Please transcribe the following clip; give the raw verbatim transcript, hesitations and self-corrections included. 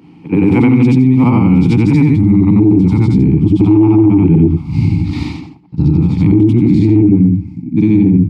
Det